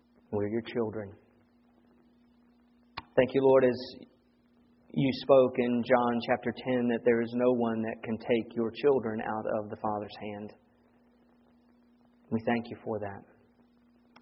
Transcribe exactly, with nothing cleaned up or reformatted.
We're your children. Thank you, Lord, as you spoke in John chapter ten that there is no one that can take your children out of the Father's hand. We thank you for that.